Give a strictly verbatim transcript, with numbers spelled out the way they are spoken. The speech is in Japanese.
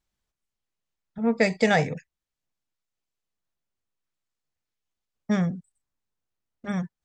カラオケは行ってないよ。うん、うん。